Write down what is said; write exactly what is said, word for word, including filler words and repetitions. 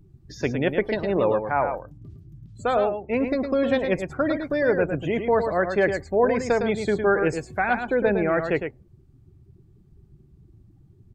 significantly lower power. So, in conclusion, it's pretty clear that the GeForce R T X forty seventy Super is faster than the R T X